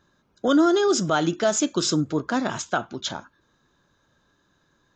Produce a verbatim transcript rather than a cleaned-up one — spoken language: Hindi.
उन्होंने उस बालिका से कुसुमपुर का रास्ता पूछा।